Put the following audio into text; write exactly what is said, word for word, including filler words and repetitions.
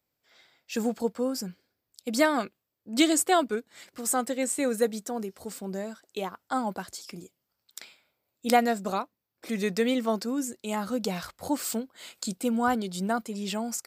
Je vous propose, eh bien, d'y rester un peu pour s'intéresser aux habitants des profondeurs et à un en particulier. Il a neuf bras, plus de deux mille ventouses et un regard profond qui témoigne d'une intelligence